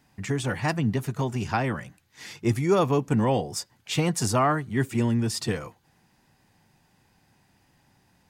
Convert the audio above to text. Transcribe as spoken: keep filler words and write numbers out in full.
Managers are having difficulty hiring. If you have open roles, chances are you're feeling this too.